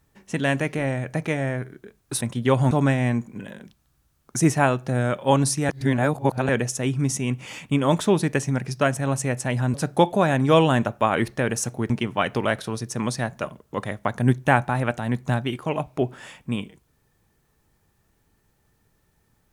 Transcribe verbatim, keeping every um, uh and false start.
silleen tekee, tekee johon someen sisältö on sieltyynä yhteydessä ihmisiin, niin onko sulla sitten esimerkiksi jotain sellaisia, että sä ihan sä koko ajan jollain tapaa yhteydessä kuitenkin, vai tuleeko sulla sitten semmoisia, että okei, okay, vaikka nyt tää päivä tai nyt tää viikonloppu, niin